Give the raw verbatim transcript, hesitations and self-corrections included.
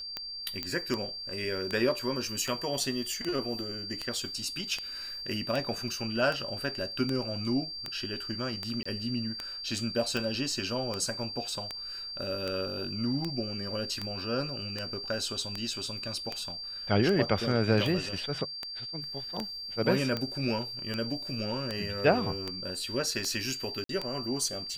Exactement. Et euh, d'ailleurs, tu vois, moi je me suis un peu renseigné dessus avant de- d'écrire ce petit speech. Et il paraît qu'en fonction de l'âge, en fait, la teneur en eau chez l'être humain, il dim- elle diminue. Chez une personne âgée, c'est genre euh, cinquante pour cent. Euh, nous, bon, on est relativement jeunes, on est à peu près à soixante-dix à soixante-quinze pour cent. Je Sérieux, les crois que personnes dans âgées, bas c'est âge. soixante soixante pour cent? Ça Ouais, il y en baisse? a beaucoup moins. Il y en a beaucoup moins. C'est Et bizarre. euh, bah, tu vois, c'est c'est juste pour te dire, hein, l'eau, c'est un petit